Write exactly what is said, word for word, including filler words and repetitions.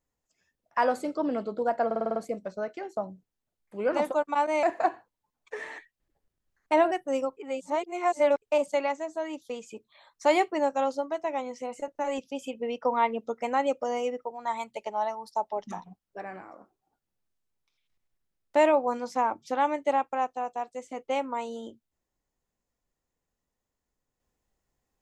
A los cinco minutos tú gastas los cien pesos. ¿De quién son? Pues yo no de soy. Forma de... Es lo que te digo, se le hace eso difícil. O sea, yo opino que a los hombres tacaños se les hace difícil vivir con alguien porque nadie puede vivir con una gente que no le gusta aportar. No, para nada. Pero bueno, o sea, solamente era para tratarte ese tema y